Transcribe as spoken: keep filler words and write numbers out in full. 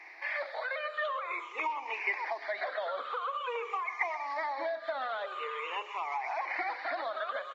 What are you doing? You don't need this culture, you go. Leave my gun alone. That's all right, dearie. That's all right. Come on, let's